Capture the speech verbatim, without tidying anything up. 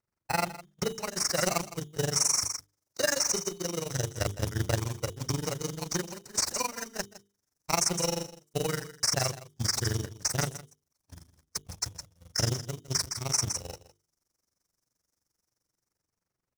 Um, we're going to start off with this. Just to give a little heads up, everybody, that we do have a winter winter storm possible for southeastern Wisconsin. I don't know if it's possible.